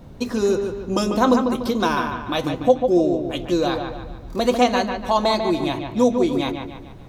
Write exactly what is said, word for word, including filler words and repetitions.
นี่คือมึงถ้ามึงติดขึ้นมาหมายถึงพวกกูไอ้เกลือไม่ได้แค่นั้นพ่อแม่กูอีกไงลูกกูอีกไง